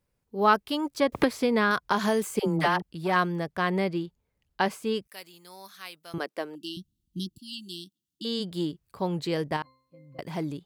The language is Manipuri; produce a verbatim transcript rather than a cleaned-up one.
ꯋꯥꯀꯤꯡ ꯆꯠꯄꯁꯤꯅ ꯑꯍꯜꯁꯤꯡꯗ ꯌꯥꯝꯅ ꯀꯥꯟꯅꯔꯤ, ꯑꯁꯤ ꯀꯔꯤꯅꯣ ꯍꯥꯏꯕ ꯃꯇꯝꯗ ꯃꯈꯣꯏꯅ ꯏꯒꯤ ꯈꯣꯡꯖꯦꯜꯗ ꯍꯦꯟꯒꯠꯍꯜꯂꯤ꯫